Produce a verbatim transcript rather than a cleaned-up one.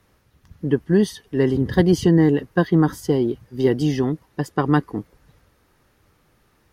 De plus, la ligne traditionnelle Paris-Marseille via Dijon passe par Mâcon.